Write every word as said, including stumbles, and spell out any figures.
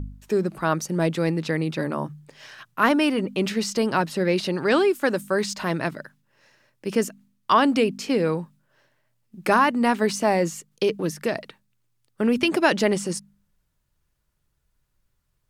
through the prompts in my Join the Journey journal, I made an interesting observation really for the first time ever. Because on day two, God never says it was good. When we think about Genesis,